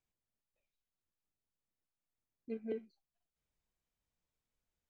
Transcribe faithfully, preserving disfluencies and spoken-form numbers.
مهم.